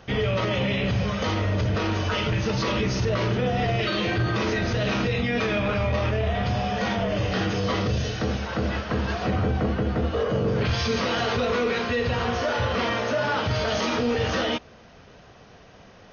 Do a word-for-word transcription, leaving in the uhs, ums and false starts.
Hai preso solo i stelle, senza il segno di un amore. Tutta la tua arrogante danza, danza, la sicurezza di